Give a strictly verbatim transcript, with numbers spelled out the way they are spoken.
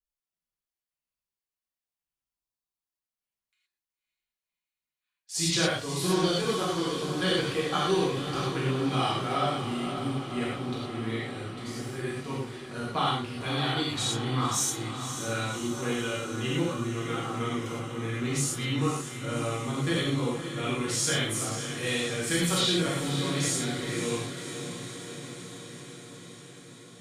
Sì, certo, sono davvero d'accordo con te perché adoro tutta quella ondata di gruppi, appunto, come eh, tu hai detto, eh, punk italiani che sono rimasti eh, in quel limbo, quindi non andando troppo nel mainstream, eh, mantenendo la loro essenza e eh, senza scendere a compromessi anche loro.